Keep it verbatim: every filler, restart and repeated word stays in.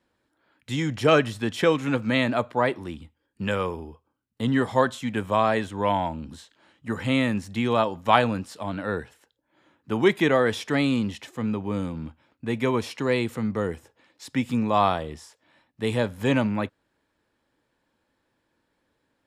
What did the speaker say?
Do you judge the children of man uprightly? No. In your hearts you devise wrongs. Your hands deal out violence on earth. The wicked are estranged from the womb. They go astray from birth, speaking lies. They have venom like